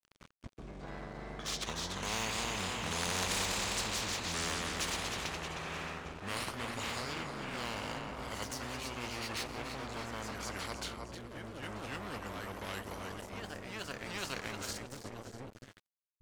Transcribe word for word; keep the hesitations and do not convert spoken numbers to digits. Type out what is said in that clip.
Ihre, ihre, ihre Ängste.